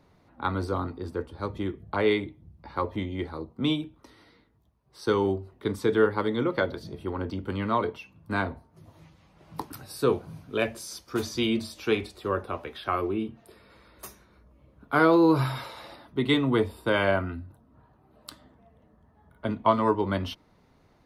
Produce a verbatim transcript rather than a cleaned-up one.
Amazon is there to help you. I help you, you help me. So consider having a look at it if you want to deepen your knowledge. Now, so let's proceed straight to our topic, shall we? I'll begin with um, an honorable mention.